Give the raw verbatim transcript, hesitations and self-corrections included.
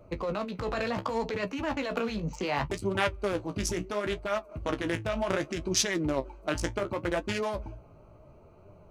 económico para las cooperativas de la provincia. Es un acto de justicia histórica porque le estamos restituyendo al sector cooperativo